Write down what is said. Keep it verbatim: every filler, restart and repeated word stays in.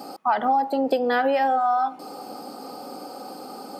ขอโทษจริงๆนะพี่เอิร์ก